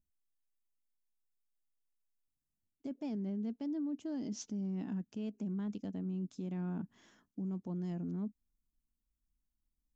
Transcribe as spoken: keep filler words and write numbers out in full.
Depende, depende mucho este, a qué temática también quiera uno poner, ¿no?